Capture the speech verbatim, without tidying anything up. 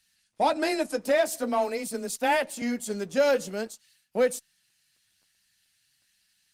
What meaneth the testimonies and the statutes and the judgments which